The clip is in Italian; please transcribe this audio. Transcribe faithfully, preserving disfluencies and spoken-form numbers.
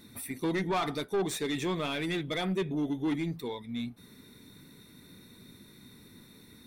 Il traffico riguarda corse regionali nel Brandeburgo e dintorni.